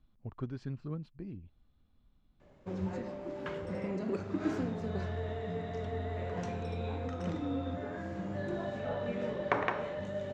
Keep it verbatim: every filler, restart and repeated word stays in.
What could this influence be?